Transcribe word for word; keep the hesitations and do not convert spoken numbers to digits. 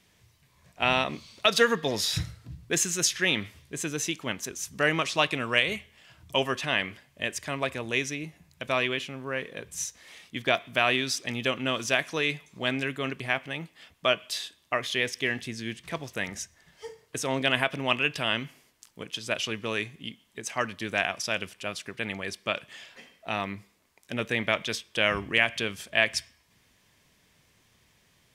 Um, observables. This is a stream. This is a sequence. It's very much like an array over time. It's kind of like a lazy evaluation array. It's, you've got values, and you don't know exactly when they're going to be happening, but ArcsJS guarantees you a couple things. It's only going to happen one at a time, which is actually really, it's hard to do that outside of JavaScript anyways, but um, another thing about just uh, reactive X